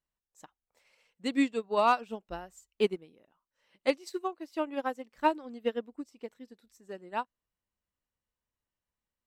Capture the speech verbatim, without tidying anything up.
Ça. Des bûches de bois, j'en passe, et des meilleures. Elle dit souvent que si on lui rasait le crâne, on y verrait beaucoup de cicatrices de toutes ces années-là.